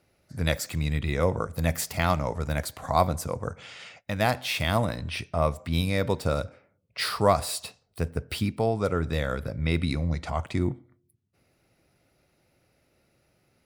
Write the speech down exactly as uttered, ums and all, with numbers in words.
the next community over, the next town over, the next province over. And that challenge of being able to trust that the people that are there that maybe you only talk to